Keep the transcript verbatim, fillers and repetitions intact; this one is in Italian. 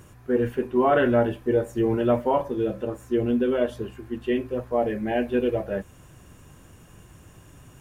Per effettuare la respirazione la forza della trazione deve essere sufficiente a far emergere la testa.